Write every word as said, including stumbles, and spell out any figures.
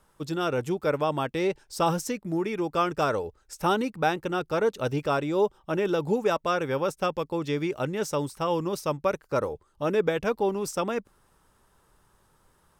યોજના રજૂ કરવા માટે સાહસિક મૂડીરોકાણકારો, સ્થાનિક બેંકના કરજ અધિકારીઓ અને લઘુ વ્યાપાર વ્યવસ્થાપકો જેવી અન્ય સંસ્થાઓનો સંપર્ક કરો અને બેઠકોનું સમય